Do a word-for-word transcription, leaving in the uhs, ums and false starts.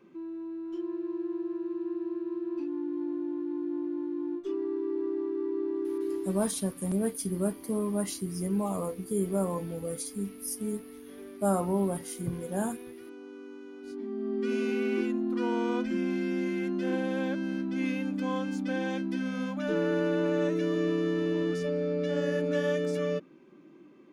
abashakanye bakiri bato bashizemo ababyeyi babo mu bashyitsi babo bashimira